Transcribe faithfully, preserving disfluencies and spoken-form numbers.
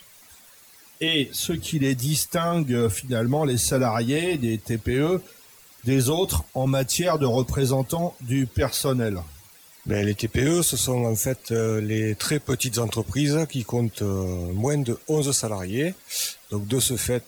et ce qui les distingue finalement, les salariés des T P E, des autres en matière de représentants du personnel? Ben, les T P E, ce sont en fait euh, les très petites entreprises qui comptent euh, moins de onze salariés. Donc de ce fait,